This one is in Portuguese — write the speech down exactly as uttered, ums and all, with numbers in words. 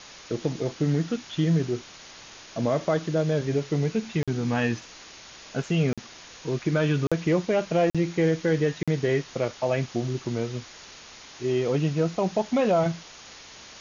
Eu, sou- eu fui muito tímido. A maior parte da minha vida eu fui muito tímido, mas, assim, o que me ajudou aqui eu fui atrás de querer perder a timidez para falar em público mesmo. E hoje em dia eu sou um pouco melhor.